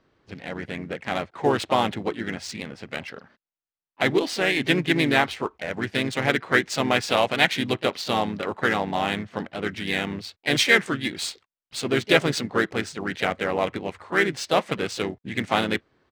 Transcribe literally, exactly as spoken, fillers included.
and everything that kind of correspond to what you're going to see in this adventure. I will say it didn't give me maps for everything, so I had to create some myself, and actually looked up some that were created online from other G Ms and shared for use. So there's definitely some great places to reach out there. A lot of people have created stuff for this, so you can find that they